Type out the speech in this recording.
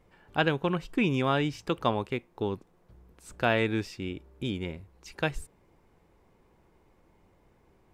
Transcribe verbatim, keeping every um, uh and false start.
あ、でもこの低い庭石とかも結構使えるし、いいね。地下室。